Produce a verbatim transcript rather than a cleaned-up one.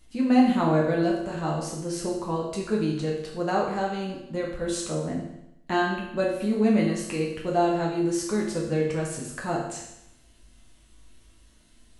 Few men, however, left the house of the so-called Duke of Egypt without having their purse stolen, and but few women escaped without having the skirts of their dresses cut.